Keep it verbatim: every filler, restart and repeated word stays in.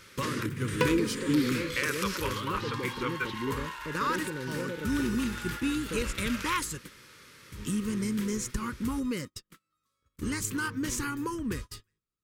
Bondage of things and the philosophies of this world. God has called you and me to be his ambassador, even in this dark moment. Let's not miss our moment.